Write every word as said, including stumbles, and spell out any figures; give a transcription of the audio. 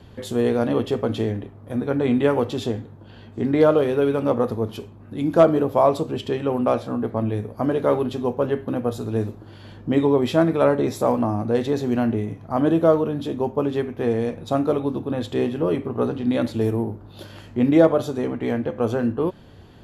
వేయగానే వచ్చే పని చేయండి. ఎందుకంటే ఇండియాకు వచ్చేసేయండి. ఇండియాలో ఏదో విధంగా బ్రతకొచ్చు. ఇంకా మీరు ఫాల్స్ ప్రెస్టేజ్లో ఉండాల్సినటువంటి పని లేదు. అమెరికా గురించి గొప్పలు చెప్పుకునే పరిస్థితి లేదు. మీకు ఒక విషయానికి క్లారిటీ ఇస్తా ఉన్నా, దయచేసి వినండి. అమెరికా గురించి గొప్పలు చెబితే సంకలు గుద్దుకునే స్టేజ్లో ఇప్పుడు ప్రజెంట్ ఇండియన్స్ లేరు. ఇండియా పరిస్థితి ఏమిటి అంటే ప్రజెంట్